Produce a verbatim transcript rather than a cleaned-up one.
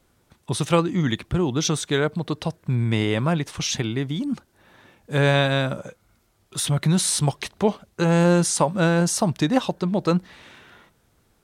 Også fra de ulike perioder så skulle jeg på en måte tatt med meg litt forskjellig vin, eh, som jeg kunne smakt på eh, sam, eh, samtidig. Hatt en, på en måte en